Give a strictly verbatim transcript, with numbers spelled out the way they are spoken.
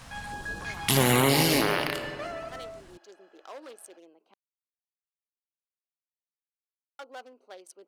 Huntington Beach isn't the only city in the county. Dog-loving place with